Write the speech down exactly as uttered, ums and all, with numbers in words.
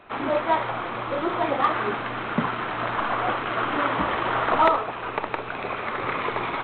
Like that, it looks like a vacuum.